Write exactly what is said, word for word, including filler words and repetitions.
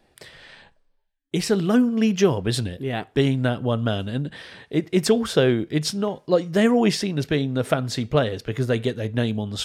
It's a lonely job, isn't it? Yeah. Being that one man. And it, it's also, it's not like, they're always seen as being the fancy players because they get their name on the